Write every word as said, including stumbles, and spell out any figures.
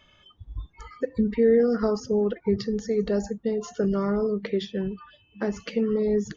The Imperial Household Agency designates the Nara location as Kinmei's